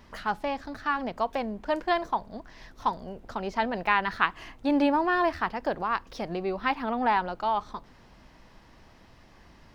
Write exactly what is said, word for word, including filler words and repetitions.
คาเฟ่ข้างๆเนี่ยก็เป็นเพื่อนๆของของของดิฉันเหมือนกันนะคะยินดีมากๆเลยค่ะถ้าเกิดว่าเขียนรีวิวให้ทั้งโรงแรมแล้วก็ของ